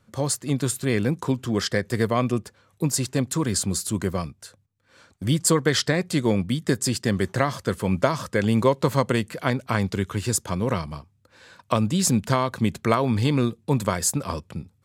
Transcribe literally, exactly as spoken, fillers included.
postindustriellen Kulturstätte gewandelt und sich dem Tourismus zugewandt. Wie zur Bestätigung bietet sich dem Betrachter vom Dach der Lingotto-Fabrik ein eindrückliches Panorama. An diesem Tag mit blauem Himmel und weißen Alpen.